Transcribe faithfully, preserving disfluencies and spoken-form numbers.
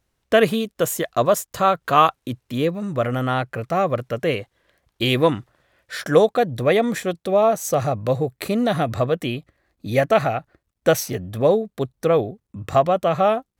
तर्हि तस्य अवस्था का इत्येवं वर्णना कृता वर्तते एवं श्लोकद्वयं श्रुत्वा सः बहु खिन्नः भवति यतः तस्य द्वौ पुत्रौ भवतः